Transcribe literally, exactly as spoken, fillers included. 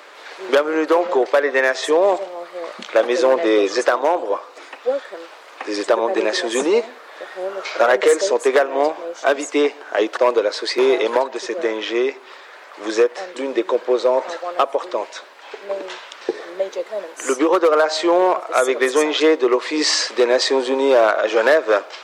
Bienvenue donc au Palais des Nations, la maison des États membres, des États membres des Nations Unies, dans laquelle sont également invités habitants de la société et membres de cette D N G. Vous êtes l'une des composantes importantes. Le Bureau de relations avec les O N G de l'Office des Nations Unies à Genève